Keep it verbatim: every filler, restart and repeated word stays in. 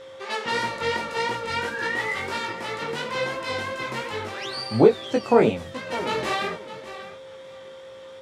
Whip the cream.